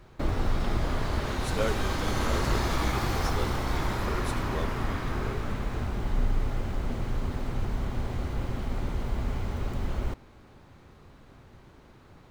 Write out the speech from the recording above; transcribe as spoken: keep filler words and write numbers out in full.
Start